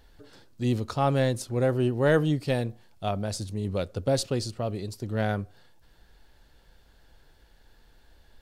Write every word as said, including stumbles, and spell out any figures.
leave a comment, whatever, wherever you can, uh, message me. But the best place is probably Instagram.